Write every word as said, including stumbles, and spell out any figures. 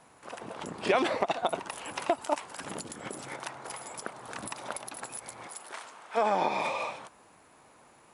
Jammer!